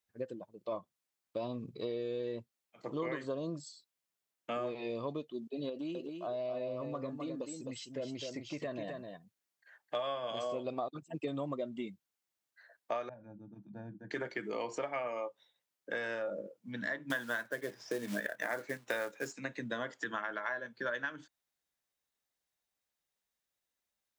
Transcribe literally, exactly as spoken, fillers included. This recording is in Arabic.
الحاجات اللي حضرتها فاهم آآ طب Lord of the كويس. Rings آه. وHobbit والدنيا دي آآ هم جامدين بس مش ت مش سكتي أنا يعني. آه، بس آه. لمّا قريت يمكن إن هم جامدين. آه لأ ده ده ده ده كده، كده. هو بصراحة آآ من أجمل ما أنتجت السينما، يعني عارف أنت تحس إنك اندمجت مع العالم كده، أي نعم الف